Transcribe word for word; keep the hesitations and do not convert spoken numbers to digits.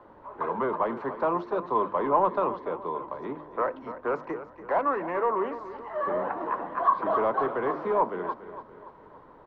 Pero, hombre, va a infectar usted a todo el país, va a matar a usted a todo el país. Pero, y, pero es que gano dinero, Luis. Sí, sí, pero ¿a qué precio? Pero...